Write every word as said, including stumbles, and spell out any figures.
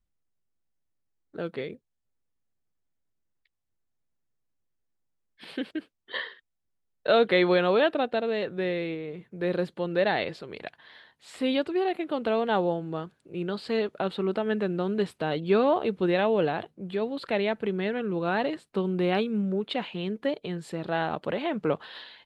Ok. Ok, bueno, voy a tratar de, de, de responder a eso. Mira, si yo tuviera que encontrar una bomba y no sé absolutamente en dónde está, yo y pudiera volar, yo buscaría primero en lugares donde hay mucha gente encerrada. Por ejemplo,